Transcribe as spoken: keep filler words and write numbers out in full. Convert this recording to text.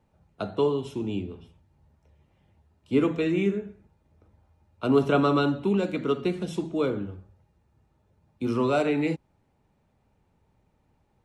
a todos unidos. Quiero pedir a nuestra Mamantula que proteja a su pueblo y rogar en esto